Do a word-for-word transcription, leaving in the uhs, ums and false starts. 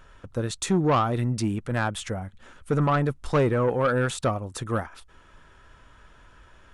that is too wide and deep and abstract for the mind of Plato or Aristotle to grasp.